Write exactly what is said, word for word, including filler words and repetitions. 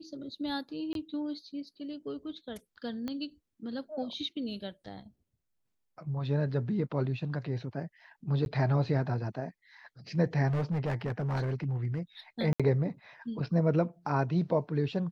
समझ में आती है कि क्यों इस चीज के लिए कोई कुछ कर, करने की मतलब कोशिश भी नहीं करता है। अब मुझे ना जब भी ये पॉल्यूशन का केस होता है, मुझे थैनोस याद आ जाता है. उसने थैनोस ने क्या किया था मार्वल की मूवी में, हाँ। एंड गेम में. हम्म। उसने मतलब आधी पॉपुलेशन